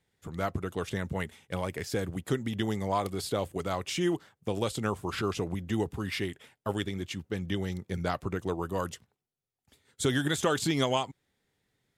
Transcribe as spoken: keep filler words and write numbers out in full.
from that particular standpoint. And like I said, we couldn't be doing a lot of this stuff without you, the listener, for sure. So we do appreciate everything that you've been doing in that particular regards. So you're going to start seeing a lot